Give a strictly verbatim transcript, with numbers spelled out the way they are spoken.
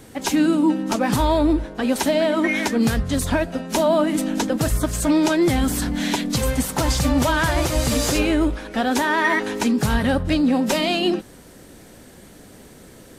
At you are at home by yourself, when I just heard the voice or the voice of someone else. Just this question, why do you feel gotta lie, been caught up in your game?